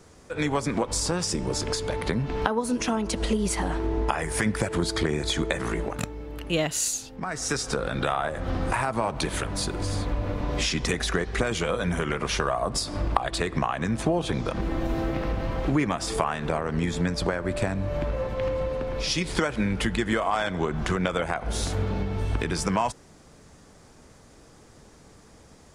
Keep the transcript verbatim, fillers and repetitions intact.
Certainly wasn't what Cersei was expecting. I wasn't trying to please her. I think that was clear to everyone. Yes. My sister and I have our differences. She takes great pleasure in her little charades. I take mine in thwarting them. We must find our amusements where we can. She threatened to give your Ironwood to another house. It is the master.